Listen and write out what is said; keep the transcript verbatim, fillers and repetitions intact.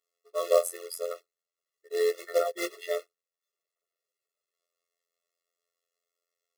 Buradan bahsedeyim sana. Ee, bir kanal yapacağım.